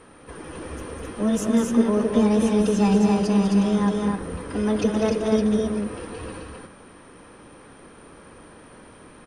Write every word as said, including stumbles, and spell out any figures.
और इसमें आपको बहुत प्यारे से डिजाइन आ जाएंगे। आप मल्टी कलर करेंगे